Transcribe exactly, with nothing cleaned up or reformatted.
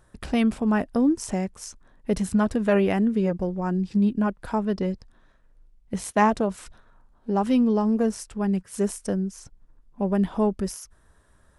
claim for my own sex, it is not a very enviable one, you need not covet it, is that of loving longest when existence, or when hope is